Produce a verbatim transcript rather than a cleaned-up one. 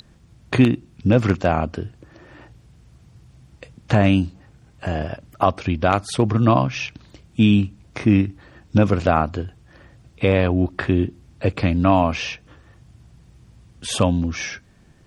que, na verdade, tem uh, autoridade sobre nós e que, na verdade, é o que a quem nós somos